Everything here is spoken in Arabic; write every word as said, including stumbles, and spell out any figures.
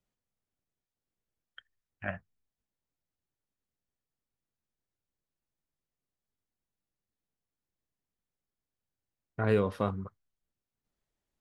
آه. ايوه فاهمك.